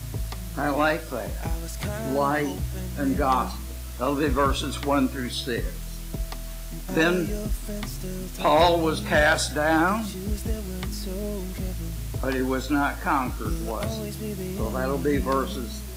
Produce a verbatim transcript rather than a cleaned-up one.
Highlight light and gospel. That'll be verses one through six. Then Paul was cast down, but he was not conquered, was he? So that'll be verses